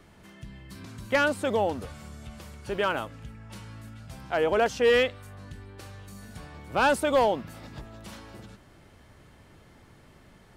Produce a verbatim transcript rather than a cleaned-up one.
quinze secondes. C'est bien là. Allez, relâchez. vingt secondes.